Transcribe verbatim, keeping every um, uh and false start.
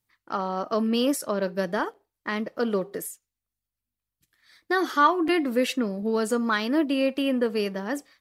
uh, a mace or a gada, and a lotus. Now, how did Vishnu, who was a minor deity in the Vedas,